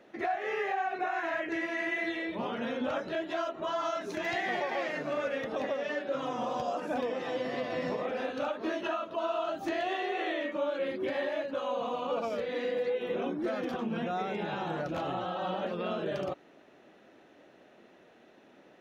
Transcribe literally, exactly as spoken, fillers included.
गई है मैडी हुण लुट जा पासे गुरके दोसे हुण लुट जा पासे गुरके दोसे रुक रुक